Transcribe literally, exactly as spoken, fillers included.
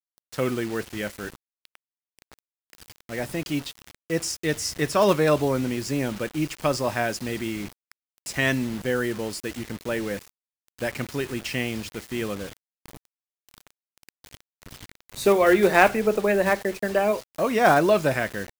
totally worth the effort. Like I think each it's it's it's all available in the museum, but each puzzle has maybe ten variables that you can play with that completely change the feel of it. So are you happy with the way the hacker turned out? Oh yeah, I love the hacker.